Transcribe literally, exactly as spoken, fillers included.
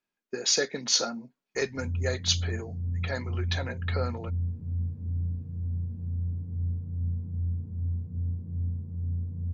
Their second son, Edmund Yates Peel, became a lieutenant colonel.